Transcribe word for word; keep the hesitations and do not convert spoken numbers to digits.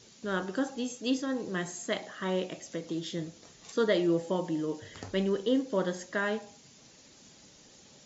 No, because this this one must set high expectation so that you will fall below. When you aim for the sky